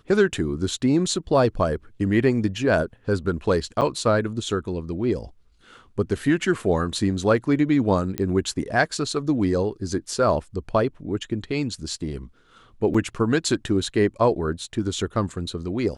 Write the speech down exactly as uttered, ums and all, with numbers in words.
Hitherto, the steam supply pipe emitting the jet has been placed outside of the circle of the wheel, but the future form seems likely to be one in which the axis of the wheel is itself the pipe which contains the steam, but which permits it to escape outwards to the circumference of the wheel.